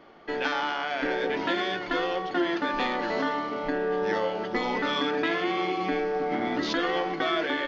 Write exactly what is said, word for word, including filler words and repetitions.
Night and death comes creeping in your room. You're gonna need somebody.